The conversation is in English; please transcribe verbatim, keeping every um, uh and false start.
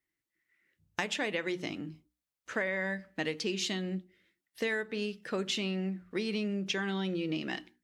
I tried everything: prayer, meditation, therapy, coaching, reading, journaling, you name it.